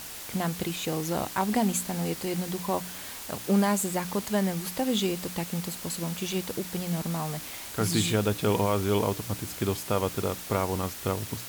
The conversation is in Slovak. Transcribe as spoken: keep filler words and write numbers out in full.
k nám prišiel z Afganistanu. Je to jednoducho u nás zakotvené v ústave, že je to takýmto spôsobom. Čiže je to úplne normálne. Každý žiadateľ o azyl automaticky dostáva teda právo na zdravotnú